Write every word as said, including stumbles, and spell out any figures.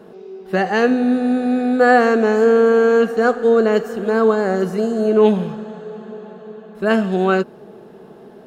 فأما من ثقلت موازينه فهو